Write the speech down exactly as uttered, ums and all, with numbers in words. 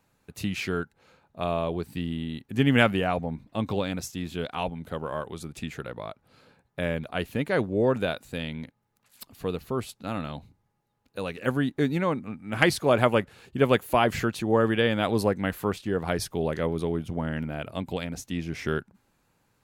a T-shirt uh, with the. It didn't even have the album. Uncle Anesthesia album cover art was the T-shirt I bought, and I think I wore that thing for the first. I don't know. Like every, you know, in high school, I'd have like, you'd have like five shirts you wore every day. And that was like my first year of high school. Like I was always wearing that Uncle Anesthesia shirt.